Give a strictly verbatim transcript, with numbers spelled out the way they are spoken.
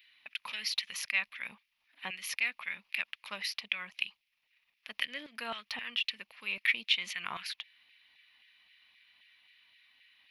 kept close to the Scarecrow, and the Scarecrow kept close to Dorothy. But the little girl turned to the queer creatures and asked,